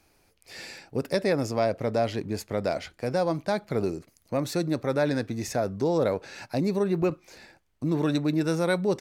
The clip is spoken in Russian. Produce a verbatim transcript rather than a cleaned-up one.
Вот это я называю продажи без продаж. Когда вам так продают, вам сегодня продали на пятьдесят долларов, они вроде бы, ну, вроде бы недозаработали.